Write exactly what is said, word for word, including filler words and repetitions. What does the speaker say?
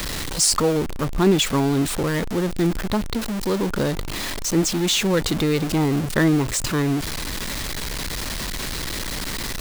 To scold or punish Roland for it would have been productive of little good, since he was sure to do it again very next time.